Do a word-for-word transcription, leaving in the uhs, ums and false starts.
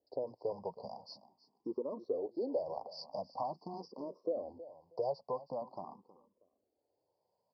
ten film bookcast. You can also email us at podcast at film dash book dot com.